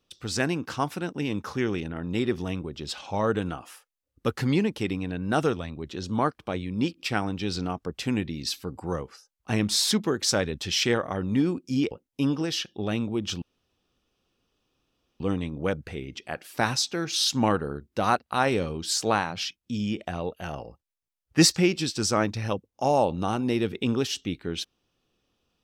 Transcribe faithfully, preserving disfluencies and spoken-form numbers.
Presenting confidently and clearly in our native language is hard enough, but communicating in another language is marked by unique challenges and opportunities for growth. I am super excited to share our new English language learning webpage at fastersmarter.io slash ELL. This page is designed to help all non-native English speakers